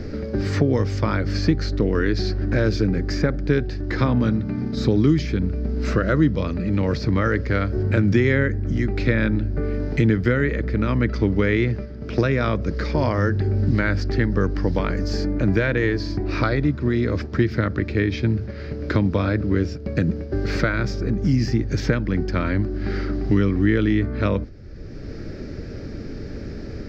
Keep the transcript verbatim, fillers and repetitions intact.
four, five, six stories as an accepted common solution for everyone in North America. And there you can, in a very economical way, play out the card mass timber provides. And that is high degree of prefabrication combined with a fast and easy assembling time will really help